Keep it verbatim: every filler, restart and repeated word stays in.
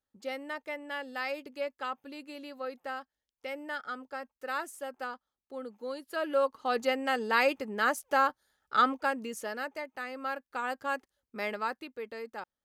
जेन्ना केन्ना लायट गे कापली गेली वयता तेन्ना आमकां त्रास जाता पूण गोंयचो लोक हो जेन्ना लायट नासता आमकां दिसना त्या टायमार काळखांत मेणवाती पेटयता